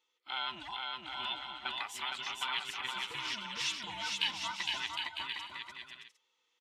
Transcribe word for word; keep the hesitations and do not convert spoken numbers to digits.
Сразу же